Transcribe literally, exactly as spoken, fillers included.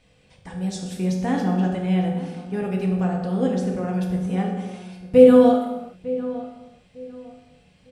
También sus fiestas, vamos a tener, yo creo que tiempo para todo en este programa especial, pero, pero, pero